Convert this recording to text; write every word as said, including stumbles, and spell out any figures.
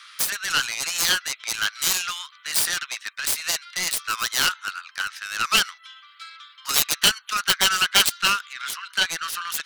de la alegría de que el anhelo de ser vicepresidente estaba ya al alcance de la mano, o de que tanto atacar a la casta y resulta que no solo se